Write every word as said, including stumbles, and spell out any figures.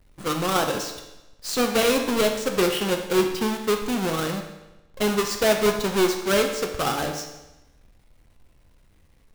the Modest, surveyed the exhibition of eighteen fifty-one and discovered to his great surprise